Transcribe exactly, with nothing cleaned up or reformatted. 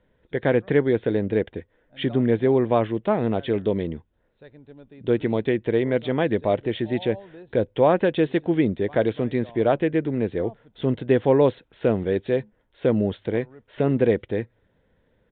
pe care trebuie să le îndrepte și Dumnezeu îl va ajuta în acel domeniu. doi Timotei trei merge mai departe și zice că toate aceste cuvinte care sunt inspirate de Dumnezeu sunt de folos să învețe, să mustre, să îndrepte